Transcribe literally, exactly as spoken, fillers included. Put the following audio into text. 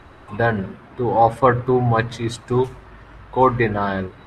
Then, to offer too much is to court denial.